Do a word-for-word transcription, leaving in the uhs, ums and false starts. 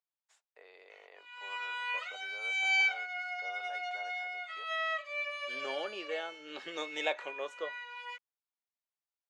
Eh, ¿Por casualidad has alguna vez visitado la isla de Janitzio? No, ni idea, no, no, ni la conozco.